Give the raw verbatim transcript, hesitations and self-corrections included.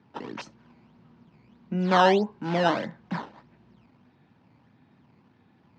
No more.